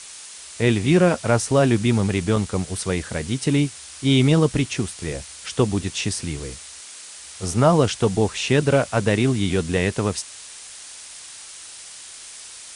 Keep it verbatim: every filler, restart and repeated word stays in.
Эльвира росла любимым ребенком у своих родителей и имела предчувствие, что будет счастливой. Знала, что Бог щедро одарил ее для этого.